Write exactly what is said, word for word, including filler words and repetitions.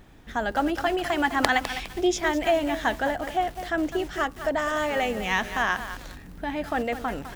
ค่ะแล้วก็ไม่ค่อยมีใครมาทำอะไรดิฉันเองอะค่ะก็เลยโอเคทำที่พักก็ได้อะไรอย่างเงี้ยค่ะเพื่อให้คนได้ผ่อน